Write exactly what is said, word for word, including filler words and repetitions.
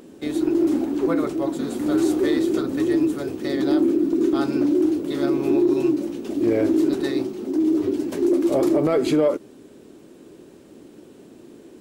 Using widowed boxes for the space for the pigeons when pairing up and give them more room yeah. in the day. I, I noticed you like